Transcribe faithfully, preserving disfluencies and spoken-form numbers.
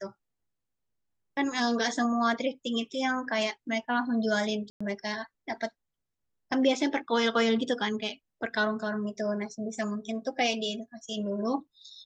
gitu. Kan nggak uh, semua thrifting itu yang kayak mereka langsung jualin, mereka dapat kan biasanya per koil-koil gitu kan, kayak per karung-karung itu. Nah sebisa mungkin tuh kayak diedukasiin dulu